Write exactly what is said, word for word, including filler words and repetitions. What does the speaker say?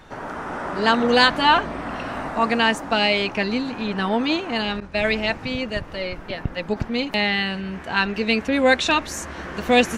La Mulata, organized by Khalil and Naomi, and I'm very happy that they, yeah, they booked me. And I'm giving three workshops. The first